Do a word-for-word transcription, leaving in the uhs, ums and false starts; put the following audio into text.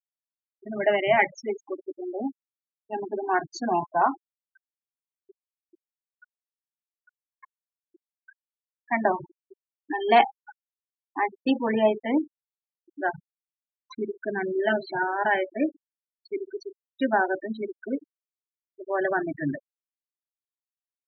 ഇവിടെ വരെ അടിച്ചു വെച്ച് കൊടുത്തിട്ടുണ്ട്. നമുക്കിത് മറിച്ച് നോക്കാം. കണ്ടോ, നല്ല അടിപൊളിയായിട്ട് ഇതാ ചുരുക്ക് നല്ല ഉഷാറായിട്ട് ചുരുക്ക് ചുറ്റുഭാഗത്തും ചുരുക്ക് ഇതുപോലെ വന്നിട്ടുണ്ട്.